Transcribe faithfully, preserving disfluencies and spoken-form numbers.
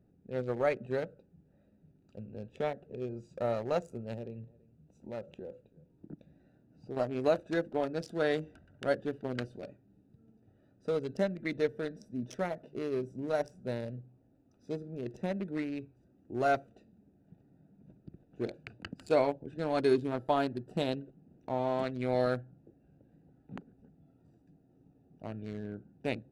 there's a right drift, and the track is uh, less than the heading. It's left drift. So that means left drift going this way, right drift going this way. So it's a ten degree difference. The track is less than, so it's going to be a ten degree left drift. So what you're going to want to do is you want to find the ten on your on your thing.